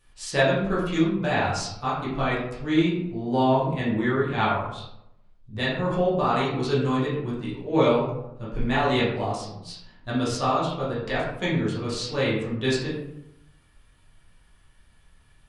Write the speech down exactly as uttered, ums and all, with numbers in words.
Seven perfumed baths occupied three long and weary hours. Then her whole body was anointed with the oil of pimalia blossoms and massaged by the deft fingers of a slave from distant